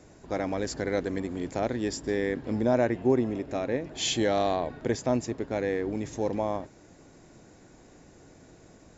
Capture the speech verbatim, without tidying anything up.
care am ales cariera de medic militar este îmbinarea rigorii militare și a prestanței pe care uniforma